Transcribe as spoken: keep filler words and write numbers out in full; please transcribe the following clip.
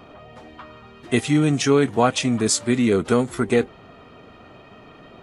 If you enjoyed watching this video, don't forget